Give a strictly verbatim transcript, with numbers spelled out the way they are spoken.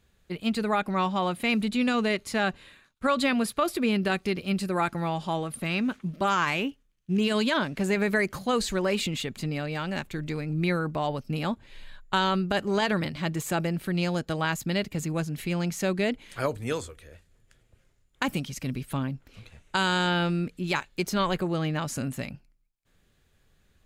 into the Rock and Roll Hall of Fame. Did you know that uh, Pearl Jam was supposed to be inducted into the Rock and Roll Hall of Fame by Neil Young, because they have a very close relationship to Neil Young after doing Mirror Ball with Neil. Um, but Letterman had to sub in for Neil at the last minute because he wasn't feeling so good. I hope Neil's okay. I think he's going to be fine. Okay. Um, yeah, it's not like a Willie Nelson thing.